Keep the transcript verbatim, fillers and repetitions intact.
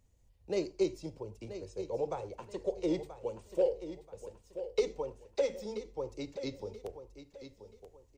Nay eighteen point eight percent. Or mobile article eight point four percent. eight point eighteen point eight eight point four.